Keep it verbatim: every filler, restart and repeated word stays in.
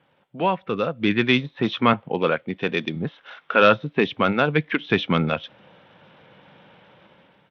Bu haftada belirleyici seçmen olarak nitelediğimiz kararsız seçmenler ve Kürt seçmenler